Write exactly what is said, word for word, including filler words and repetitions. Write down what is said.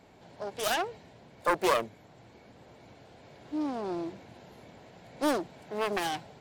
O P M? O P M. Hmm. Hmm, rumah.